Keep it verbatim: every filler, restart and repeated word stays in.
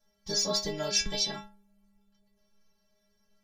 Das aus dem Lautsprecher.